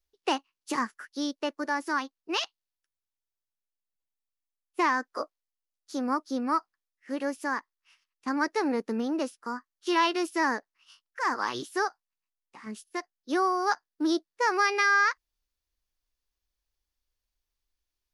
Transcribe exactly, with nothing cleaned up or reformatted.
ってじゃあ聞いてくださいね。さあこ、キモキモ、古さ、黙ってもらってもいいんですか？嫌いでさ、かわいそう。ダンス、よー、みっともなー。